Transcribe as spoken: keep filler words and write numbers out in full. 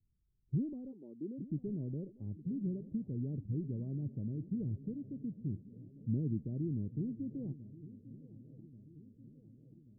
હું મારા modular kitchen order આટલી ઝડપથી તૈયાર થઈ જવાના સમયથી આશ્ચર્યચકિત છું. મેં વિચાર્યું નહોતું કે તે